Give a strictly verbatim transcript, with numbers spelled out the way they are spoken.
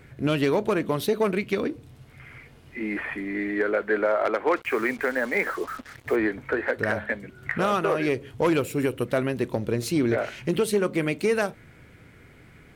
¿No llegó por el consejo, Enrique, hoy? Y si a, la de la, a las ocho lo interné a mi hijo, estoy, estoy acá claro. en el... No, no, hoy, hoy lo suyo es totalmente comprensible. Claro. Entonces lo que me queda...